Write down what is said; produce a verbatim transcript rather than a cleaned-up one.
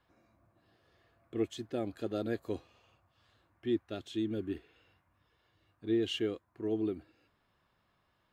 pročitam kada neko pita čime bi riješio problem